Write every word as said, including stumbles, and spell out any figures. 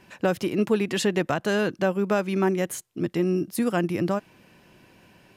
läuft die innenpolitische Debatte darüber, wie man jetzt mit den Syrern, die in Deutschland